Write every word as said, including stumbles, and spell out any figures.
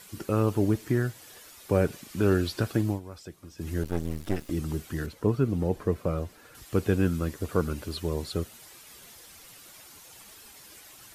of a wit beer, but there's definitely more rusticness in here than you get in wit beers, both in the malt profile, but then in like the ferment as well. So